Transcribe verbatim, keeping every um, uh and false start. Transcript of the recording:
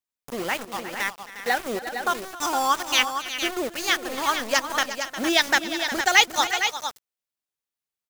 หนูไล่หนูออกนะแล้วหนูต้องง้อมันไงคือหนูไม่อยากง้อหนูอยากแบบเวียงแบบมึงจะไล่ออก